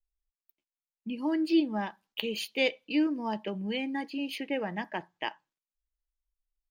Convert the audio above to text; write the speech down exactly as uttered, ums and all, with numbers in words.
日本人は決してユーモアと無縁な人種ではなかった。